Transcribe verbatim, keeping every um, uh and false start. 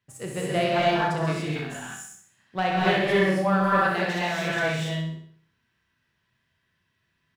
is that they have more to do this. Like, there's more for the next generation.